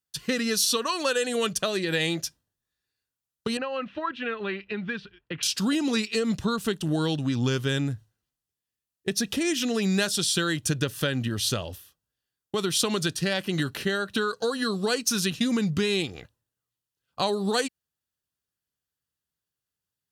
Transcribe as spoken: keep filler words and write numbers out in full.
It's hideous, so don't let anyone tell you it ain't. But you know, unfortunately, in this extremely imperfect world we live in, it's occasionally necessary to defend yourself, whether someone's attacking your character or your rights as a human being. Our right